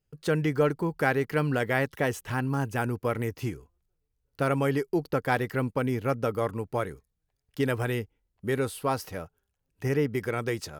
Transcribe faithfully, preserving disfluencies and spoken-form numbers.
चण्डीगढको कार्यक्रम लगायतका स्थानमा जानुपर्ने थियो, तर मैले उक्त कार्यक्रम पनि रद्द गर्नुपऱ्यो किनभने मेरो स्वास्थ्य धेरै बिग्रँदैछ।